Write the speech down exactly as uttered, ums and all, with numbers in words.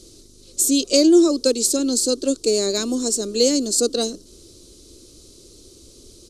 Sí, Él nos autorizó a nosotros que hagamos asamblea y nosotras